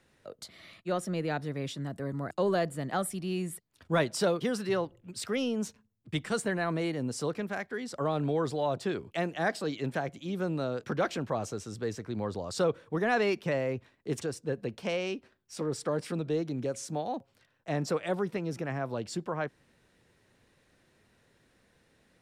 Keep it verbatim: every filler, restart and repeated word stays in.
You also made the observation that there were more OLEDs than L C Ds. Right. So here's the deal. Screens, because they're now made in the silicon factories, are on Moore's Law too. And actually, in fact, even the production process is basically Moore's Law. So we're going to have eight K. It's just that the K sort of starts from the big and gets small. And so everything is going to have like super high